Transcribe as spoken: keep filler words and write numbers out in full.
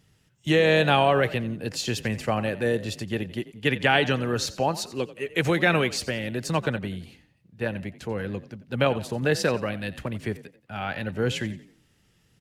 Yeah, no, I reckon it's just been thrown out there just to get a get, get a gauge on the response. Look, if we're going to expand, it's not going to be down in Victoria. Look, the, the Melbourne Storm, they're celebrating their twenty-fifth uh, anniversary